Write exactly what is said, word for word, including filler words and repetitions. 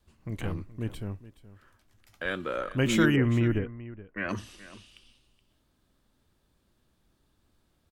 Okay, um, me too. Me too. And uh, make sure you mute it. Mute it. Yeah. yeah.